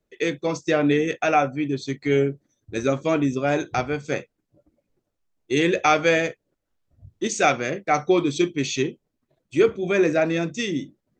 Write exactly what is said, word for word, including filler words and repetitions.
et consterné à la vue de ce que les enfants d'Israël avaient fait. Il avait, il savait qu'à cause de ce péché, Dieu pouvait les anéantir